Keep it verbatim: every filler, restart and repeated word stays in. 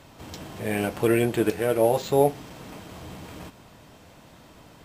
And I put it into the head also.